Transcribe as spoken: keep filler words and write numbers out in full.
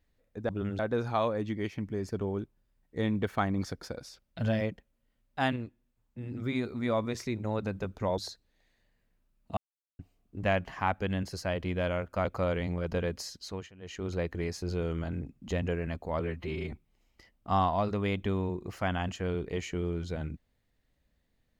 That, that is how education plays a role in defining success. Right. And we we obviously know that the problems uh, that happen in society that are occurring, whether it's social issues like racism and gender inequality, uh, all the way to financial issues and